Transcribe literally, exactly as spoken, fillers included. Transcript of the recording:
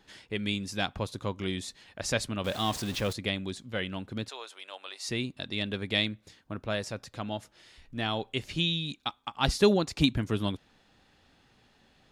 It means that Postecoglou's assessment of it after the Chelsea game was very non-committal, as we normally see at the end of a game when a player's had to come off. Now, if he... I still want to keep him for as long as...